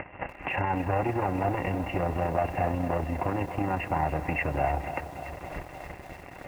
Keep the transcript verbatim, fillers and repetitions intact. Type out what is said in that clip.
چند باری به عنوان امتیازآورترین بازیکن تیمش معرفی شده است.